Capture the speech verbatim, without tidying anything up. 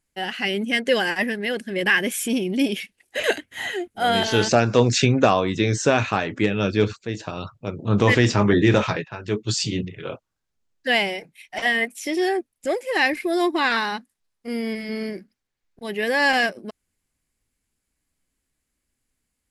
呃，海云天对我来说没有特别大的吸引力。呃，你是呃，山东青岛，已经是在海边了，就非常很很多非常美丽的海滩，就不吸引你了。对，呃，其实总体来说的话，嗯，我觉得